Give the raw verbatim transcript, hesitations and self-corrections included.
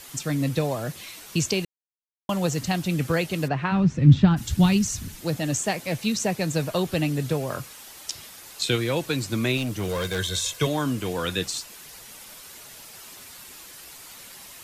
answering the door. He stated someone was attempting to break into the house and shot twice within a sec, a few seconds of opening the door. So he opens the main door. There's a storm door that's